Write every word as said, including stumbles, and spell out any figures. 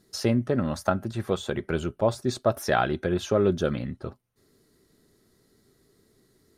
Assente nonostante ci fossero i presupposti spaziali per il suo alloggiamento.